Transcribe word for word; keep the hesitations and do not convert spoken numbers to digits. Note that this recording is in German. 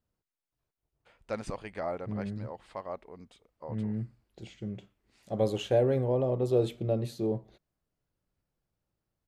Dann ist auch egal, dann reicht mir Mhm. auch Fahrrad und Auto. Mhm. Das stimmt. Aber so Sharing-Roller oder so, also ich bin da nicht so.